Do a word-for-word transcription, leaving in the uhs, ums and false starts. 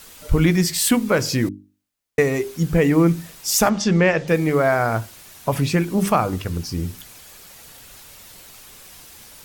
politisk subversiv øh, i perioden, samtidig med, at den jo er officielt ufarlig, kan man sige.